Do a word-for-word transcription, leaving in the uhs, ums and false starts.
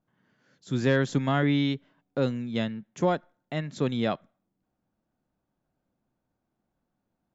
Suzairhe Sumari, Ng Yat Chuan and Sonny Yap.